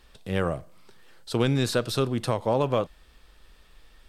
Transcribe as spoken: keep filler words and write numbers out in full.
era. So in this episode, we talk all about